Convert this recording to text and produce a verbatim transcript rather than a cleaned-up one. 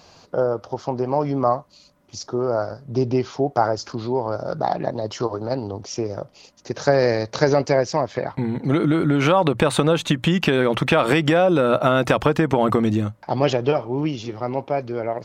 euh, profondément humain, puisque euh, des défauts paraissent toujours euh, bah, la nature humaine. Donc c'est, euh, c'était très, très intéressant à faire. Le, le, le genre de personnage typique, en tout cas régal à interpréter pour un comédien. Ah, moi j'adore, oui, oui, j'ai vraiment pas de... Alors